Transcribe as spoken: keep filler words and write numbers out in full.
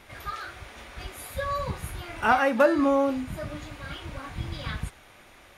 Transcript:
Mom, I'm so scared of Ah, ay, Balmon. So would you mind walking me outside?